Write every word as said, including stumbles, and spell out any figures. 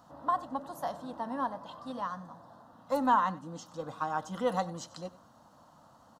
بعدك ما بتوثق فيه تماما لتحكي لي عنه. ايه ما عندي مشكلة بحياتي غير هالمشكلة.